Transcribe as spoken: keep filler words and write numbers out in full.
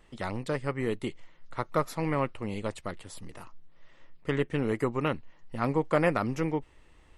양자 협의회 뒤 각각 성명을 통해 이같이 밝혔습니다. 필리핀 외교부는 양국 간의 남중국